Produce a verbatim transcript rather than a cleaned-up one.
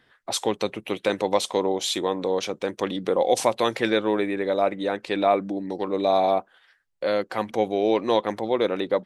ascolta tutto il tempo Vasco Rossi quando c'è tempo libero. Ho fatto anche l'errore di regalargli anche l'album, quello là, eh, Campovolo, no, Campovolo era Liga